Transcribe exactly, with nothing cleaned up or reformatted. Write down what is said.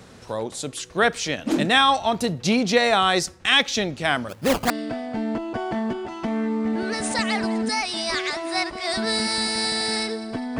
Pro subscription. And now onto D J I's action camera. This